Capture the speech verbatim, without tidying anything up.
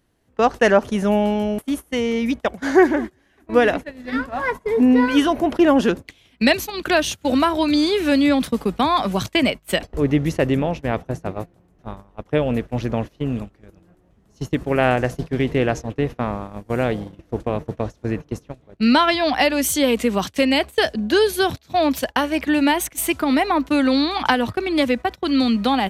portent alors qu'ils ont six et huit ans. Voilà. Ils ont compris l'enjeu. Même son de cloche pour Maromi, venu entre copains voir Tenet. Au début ça démange, mais après ça va. Enfin, après on est plongé dans le film, donc euh, si c'est pour la, la sécurité et la santé, enfin voilà, il faut pas, faut pas se poser de questions, quoi. Marion, elle aussi, a été voir Tenet. deux heures trente avec le masque, c'est quand même un peu long. Alors comme il n'y avait pas trop de monde dans la